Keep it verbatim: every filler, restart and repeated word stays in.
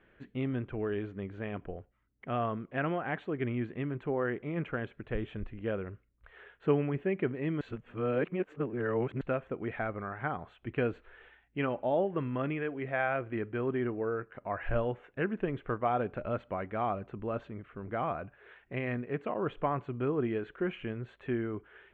inventory as an example. Um, and I'm actually going to use inventory and transportation together. So when we think of inventory, it's the stuff that we have in our house, because you know, all the money that we have, the ability to work, our health, everything's provided to us by God. It's a blessing from God. And it's our responsibility as Christians to